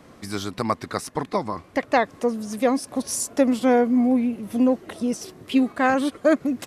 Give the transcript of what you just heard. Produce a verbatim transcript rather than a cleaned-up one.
Widzę, że tematyka sportowa. Tak, tak. To w związku z tym, że mój wnuk jest piłkarzem,